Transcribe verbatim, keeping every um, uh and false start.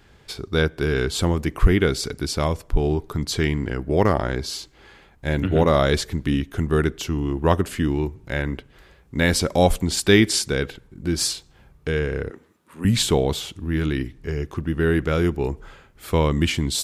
that uh, some of the craters at the South Pole contain uh, water ice, and mm-hmm. water ice can be converted to rocket fuel. And NASA often states that this uh, resource really uh, could be very valuable for missions